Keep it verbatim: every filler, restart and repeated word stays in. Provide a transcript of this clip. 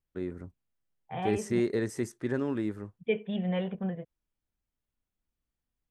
livro. Que É ele isso, se, ele se inspira no livro. detetive, né? Ele é tipo um detetive.